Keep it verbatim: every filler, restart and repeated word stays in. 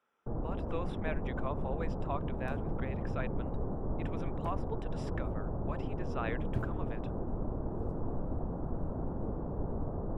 But though Smerdyakov always talked of that with great excitement, it was impossible to discover what he desired to come of it.